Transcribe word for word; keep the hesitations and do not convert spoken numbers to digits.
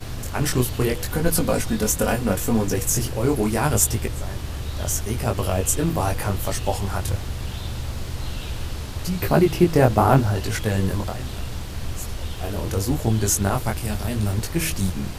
Anschlussprojekt könnte zum Beispiel das dreihundertfünfundsechzig Euro Jahresticket sein, das Reka bereits im Wahlkampf versprochen hatte. Die Qualität der Bahnhaltestellen im Rheinland ist bei einer Untersuchung des Nahverkehr Rheinland gestiegen.